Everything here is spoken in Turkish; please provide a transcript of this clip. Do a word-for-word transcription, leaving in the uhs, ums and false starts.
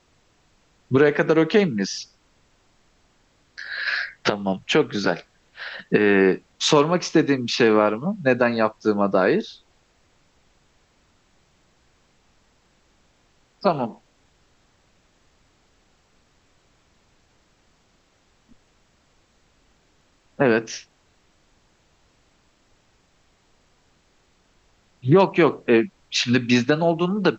Buraya kadar okey miyiz? Tamam, çok güzel. Ee, sormak istediğim bir şey var mı? Neden yaptığıma dair? Tamam. Evet. Yok yok. Ee, şimdi bizden olduğunu da